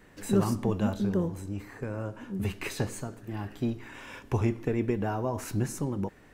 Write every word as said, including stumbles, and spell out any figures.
Jak se vám podařilo do... z nich vykřesat nějaký pohyb, který by dával smysl? Nebo...